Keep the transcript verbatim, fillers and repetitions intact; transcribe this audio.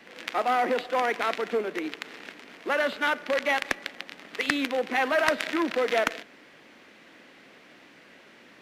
of our historic opportunity. Let us not forget the evil past. Let us do forget